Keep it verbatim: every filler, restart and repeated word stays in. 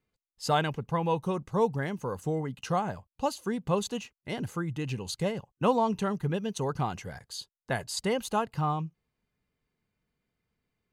Sign up with promo code PROGRAM for a four-week trial, plus free postage and a free digital scale. No long-term commitments or contracts. That's Stamps dot com.